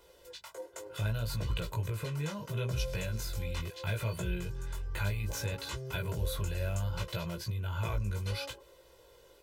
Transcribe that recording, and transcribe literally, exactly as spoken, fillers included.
Rainer ist ein guter Kumpel von mir und er mischt Bands wie Alphaville, K I Z, Alvaro Soler, hat damals Nina Hagen gemischt.